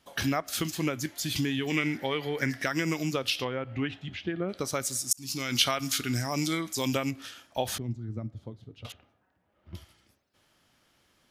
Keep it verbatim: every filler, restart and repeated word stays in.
knapp fünfhundertsiebzig Millionen Euro entgangene Umsatzsteuer durch Diebstähle. Das heißt, es ist nicht nur ein Schaden für den Handel, sondern auch für unsere gesamte Volkswirtschaft.